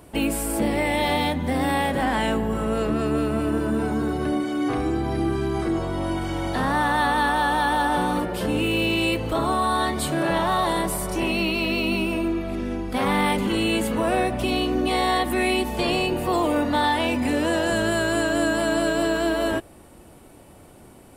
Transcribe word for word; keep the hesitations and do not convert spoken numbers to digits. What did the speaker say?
They said that I would. I'll keep on trusting that He's working everything for my good.